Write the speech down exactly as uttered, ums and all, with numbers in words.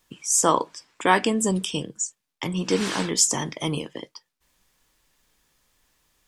Salt, dragons and kings, and he didn't understand any of it.